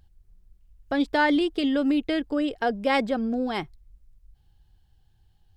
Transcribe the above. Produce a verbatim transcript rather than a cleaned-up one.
पंजताली किलोमीटर कोई अग्गै जम्मू ऐ